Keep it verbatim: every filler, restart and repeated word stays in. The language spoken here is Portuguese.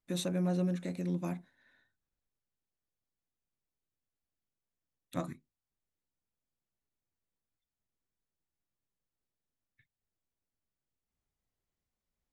para eu saber mais ou menos o que é que é de levar. Ok.